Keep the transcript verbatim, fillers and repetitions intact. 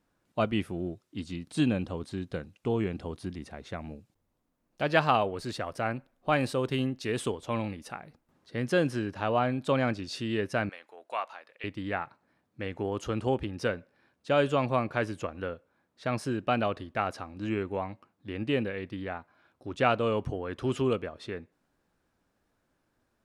外币服务以及智能投资等多元投资理财项目。大家好，我是小詹，欢迎收听解锁从容理财。前一阵子台湾重量级企业在美国挂牌的 A D R 美国存托凭证交易状况开始转热，像是半导体大厂日月光、联电的 A D R 股价都有颇为突出的表现。